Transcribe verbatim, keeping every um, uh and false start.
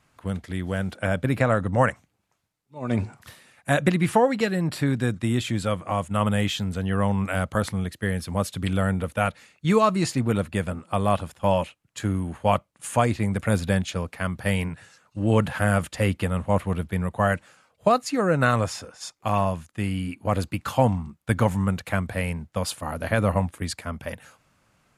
Quintly went. Uh, Billy Kelleher, good morning. Morning. Uh, Billy, before we get into the, the issues of, of nominations and your own uh, personal experience and what's to be learned of that, you obviously will have given a lot of thought to what fighting the presidential campaign would have taken and what would have been required. What's your analysis of the what has become the government campaign thus far, the Heather Humphreys campaign?